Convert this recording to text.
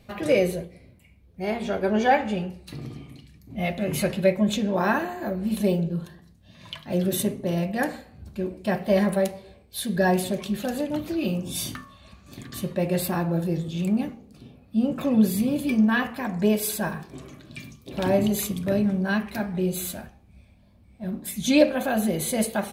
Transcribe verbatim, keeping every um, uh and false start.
natureza, né? Joga no jardim. É, isso aqui vai continuar vivendo. Aí você pega, que a terra vai sugar isso aqui e fazer nutrientes. Você pega essa água verdinha, inclusive na cabeça. Faz esse banho na cabeça. É um dia para fazer, sexta-feira.